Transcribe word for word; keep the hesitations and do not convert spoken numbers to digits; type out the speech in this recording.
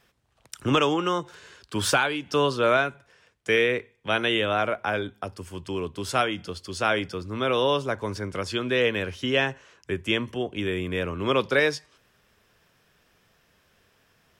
Número uno, tus hábitos, ¿verdad? Te van a llevar al, a tu futuro. Tus hábitos, tus hábitos. Número dos, la concentración de energía, de tiempo y de dinero. Número tres,